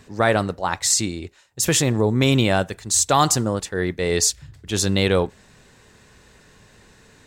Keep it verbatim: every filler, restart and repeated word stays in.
right on the Black Sea, especially in Romania, the Constanta military base, which is a NATO